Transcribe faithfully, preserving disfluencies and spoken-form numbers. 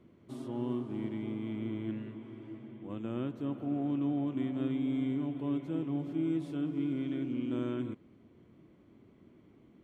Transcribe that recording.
الصابرين ولا تقولوا لمن يقتل في سبيل الله